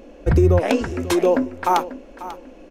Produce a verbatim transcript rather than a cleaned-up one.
Metido, metido, ah.